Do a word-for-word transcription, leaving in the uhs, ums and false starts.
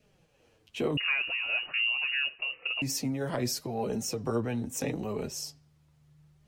Joe Senior High School in suburban Saint Louis.